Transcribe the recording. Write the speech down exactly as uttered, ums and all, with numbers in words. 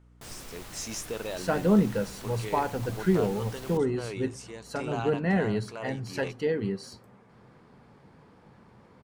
Sardonicus was part of the trio of stories with Sanguinarius and Sagittarius.